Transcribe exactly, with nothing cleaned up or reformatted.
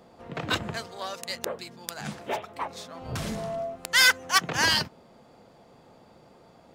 I love hitting people with that fucking shovel.